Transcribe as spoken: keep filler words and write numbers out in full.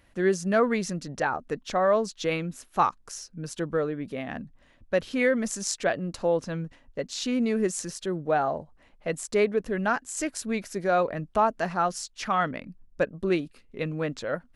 "There is no reason to doubt that Charles James Fox," Mister Burley began. But here Missus Stretton told him that she knew his sister well, had stayed with her not six weeks ago, and thought the house charming, but bleak in winter.